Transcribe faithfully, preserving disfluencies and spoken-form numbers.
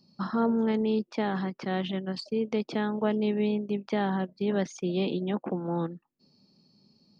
ahamwa n'icyaha cya Jenoside cyangwa n'ibindi byaha byibasiye inyokomuntu